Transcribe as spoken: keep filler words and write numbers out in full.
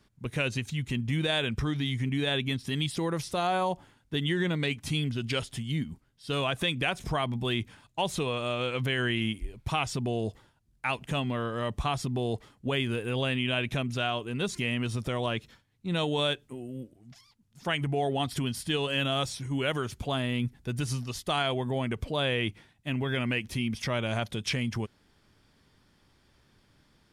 Because if you can do that and prove that you can do that against any sort of style, then you're going to make teams adjust to you. So I think that's probably also a, a very possible outcome or a possible way that Atlanta United comes out in this game is that they're like, you know what, Frank DeBoer wants to instill in us, whoever's playing, that this is the style we're going to play, and we're going to make teams try to have to change what.